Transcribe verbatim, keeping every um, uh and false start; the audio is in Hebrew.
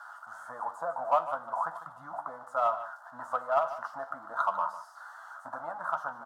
ורוצה הגורל ואני נוחת בדיוק באמצע לוויה של שני פעילי חמאס. מדמיין לך שאני